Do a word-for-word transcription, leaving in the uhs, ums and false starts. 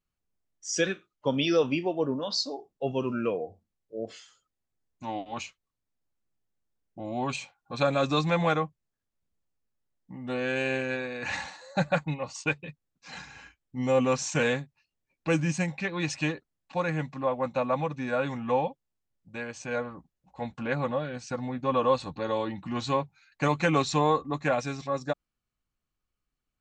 ¿Ser comido vivo por un oso o por un lobo? Uf. Ush, ush. O sea, en las dos me muero. De... No sé, no lo sé. Pues dicen que, uy, es que, por ejemplo, aguantar la mordida de un lobo debe ser complejo, ¿no? Debe ser muy doloroso, pero incluso creo que el oso lo que hace es rasgar.